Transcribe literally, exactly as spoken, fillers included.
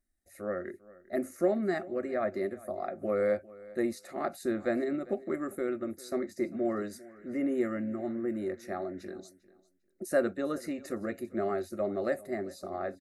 through. And from that, what he identified were these types of, and in the book we refer to them to some extent more as linear and non-linear challenges. It's that ability to recognize that on the left-hand side,